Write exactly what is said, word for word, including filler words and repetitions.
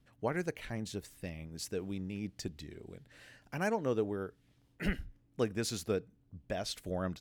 What are the kinds of things that we need to do? And and I don't know that we're like this is the best forum